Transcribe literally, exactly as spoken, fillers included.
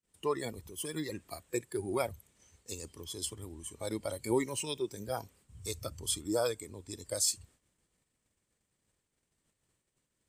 historia de nuestros héroes y el papel que jugaron en el proceso revolucionario para que hoy nosotros tengamos estas posibilidades que no tiene casi